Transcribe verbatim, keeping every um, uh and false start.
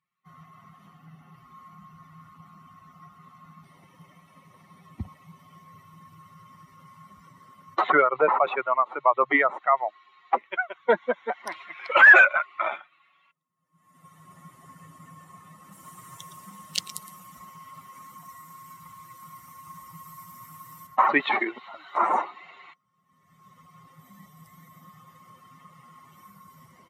Stewardessa się do nas chyba dobija z kawą. Switch fuel.